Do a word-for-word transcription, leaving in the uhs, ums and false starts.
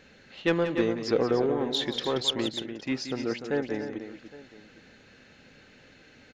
Human beings are the ones who transmit this understanding.